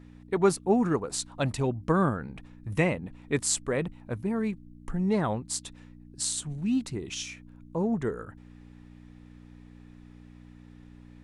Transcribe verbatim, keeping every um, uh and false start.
It was odorless until burned. Then it spread a very pronounced, sweetish odor.